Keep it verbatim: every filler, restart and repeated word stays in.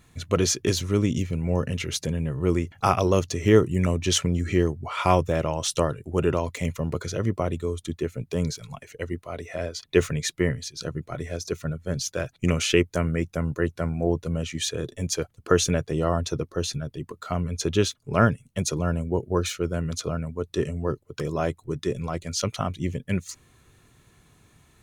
But it's it's really even more interesting, and it really I, I love to hear, you know, just when you hear how that all started, what it all came from, because everybody goes through different things in life. Everybody has different experiences. Everybody has different events that, you know, shape them, make them, break them, mold them, as you said, into the person that they are, into the person that they become, into just learning, into learning what works for them, into learning what didn't work, what they like, what didn't like, and sometimes even influence.